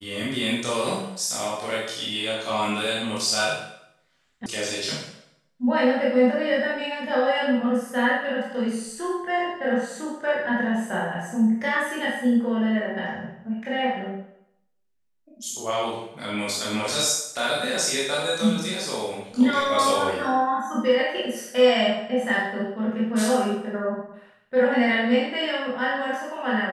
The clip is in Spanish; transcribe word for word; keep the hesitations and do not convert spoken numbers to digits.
Bien, bien, todo. Estaba por aquí acabando de almorzar. ¿Qué has hecho? Bueno, te cuento que yo también acabo de almorzar, pero estoy súper, pero súper atrasada. Son casi las cinco horas de la tarde. ¿Puedes creerlo? Wow, ¿almorzas tarde, así de tarde todos los días o, o qué pasó No, hoy? no, supiera que, eh, exacto, porque fue hoy, pero, pero generalmente yo almuerzo como a la